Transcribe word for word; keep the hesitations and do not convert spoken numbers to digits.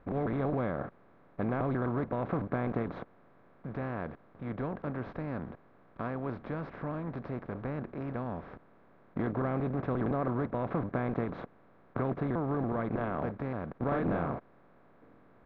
WarioWare. And now you're a rip-off of Band-Aids. Dad, you don't understand. I was just trying to take the Band-Aid off. You're grounded until you're not a rip-off of Band-Aids. Go to your room right now. But Dad, right now.